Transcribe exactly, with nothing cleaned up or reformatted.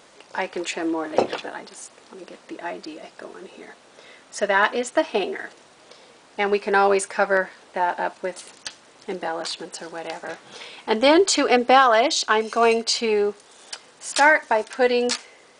I can trim more later, but I just want to get the idea going here. So that is the hanger. And we can always cover that up with embellishments or whatever. And then to embellish, I'm going to start by putting